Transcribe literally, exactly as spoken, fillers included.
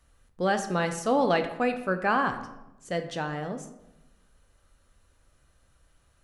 "Bless my soul, I'd quite forgot," said Giles.